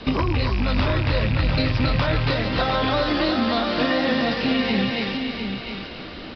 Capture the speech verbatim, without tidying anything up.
It's my birthday, it's my birthday, I'm all in my fantasy.